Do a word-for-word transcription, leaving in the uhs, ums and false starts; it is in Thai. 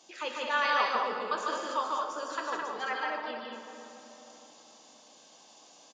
ใครคิดได้หรอกคนอื่นก็ซื้อของซื้อขนมซื้ออะไรไปกิน